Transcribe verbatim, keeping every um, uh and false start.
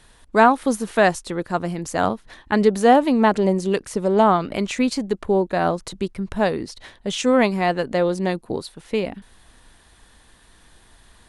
Ralph was the first to recover himself, and observing Madeleine's looks of alarm, entreated the poor girl to be composed, assuring her that there was no cause for fear.